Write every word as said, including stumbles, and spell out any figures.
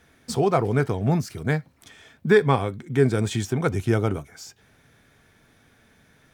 そうだろうねとは思うんですけどね。でまあ現在のシステムが出来上がるわけです。